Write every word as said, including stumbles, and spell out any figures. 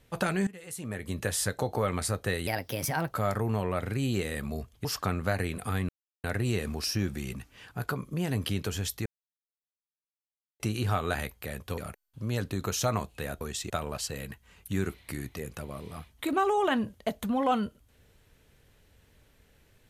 Otan yhden esimerkin tässä kokoelmasateen jälkeen. Se alkaa runolla riemu. Uskan värin aina riemu syvin. Aika mielenkiintoisesti ihan lähekkäin toisiaan. Mieltyykö sanottaja toisi tällaiseen jyrkkyyteen tavallaan? Kyllä mä luulen, että mulla on